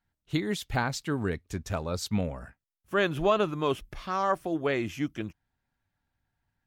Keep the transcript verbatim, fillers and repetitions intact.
Here's Pastor Rick to tell us more. Friends, one of the most powerful ways you can